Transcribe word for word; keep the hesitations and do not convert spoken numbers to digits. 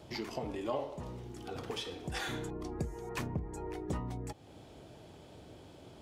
Je vais prendre l'élan. À la prochaine.